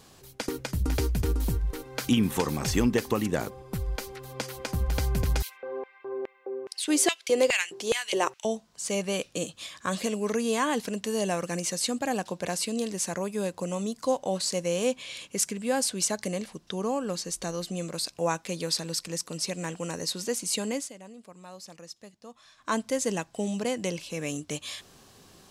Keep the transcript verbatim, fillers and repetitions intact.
Información de actualidad. Suiza obtiene garantía de la O C D E. Ángel Gurría, al frente de la Organización para la Cooperación y el Desarrollo Económico, O C D E, escribió a Suiza que en el futuro los Estados miembros o aquellos a los que les concierna alguna de sus decisiones serán informados al respecto antes de la cumbre del G veinte.